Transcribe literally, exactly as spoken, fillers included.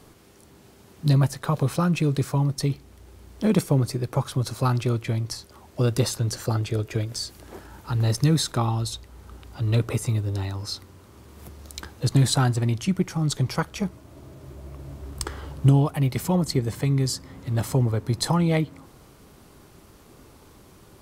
No metacarpophalangeal deformity, no deformity of the proximal to phalangeal joints or the distal interphalangeal joints, and there's no scars and no pitting of the nails. There's no signs of any Dupuytren's contracture, nor any deformity of the fingers in the form of a boutonniere